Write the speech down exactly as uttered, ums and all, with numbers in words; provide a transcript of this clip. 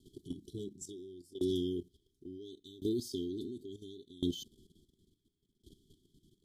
zero point zero zero whatever. So let me go ahead and